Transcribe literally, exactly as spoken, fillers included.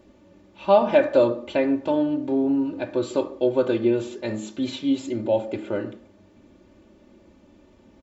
how have the plankton bloom episodes over the years and species evolved different